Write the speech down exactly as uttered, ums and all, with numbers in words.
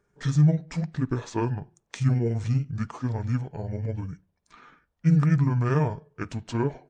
quasiment toutes les personnes qui ont envie d'écrire un livre à un moment donné. Ingrid Lemaire est auteure